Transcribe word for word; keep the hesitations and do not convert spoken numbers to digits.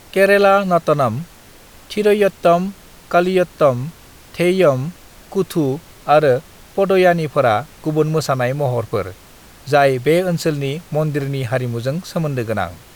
केरेला नतनम, थिरयट्टम, कलियट्टम, थेय्यम, कूथु आरो पदयानीफोरा गुबुन मोसानाय महरफोर जाय बे ओनसोलनि मन्दिरनि हारिमुजों सोमोन्दो गोनां।